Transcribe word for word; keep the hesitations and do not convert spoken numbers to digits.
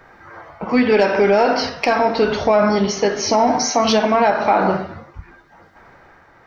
Rue de la Pelote, quarante-trois mille sept cents Saint-Germain-Laprade